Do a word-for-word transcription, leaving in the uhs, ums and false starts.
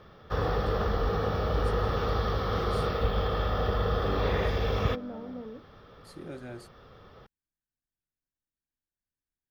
Sí, o sea, es-